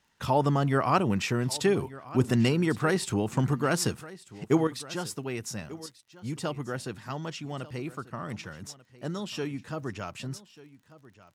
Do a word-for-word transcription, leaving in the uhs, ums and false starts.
Call them on your auto insurance, too, with the Name Your Price tool from Progressive. It works just the way it sounds. You tell Progressive how much you want to pay for car insurance, and they'll show you coverage options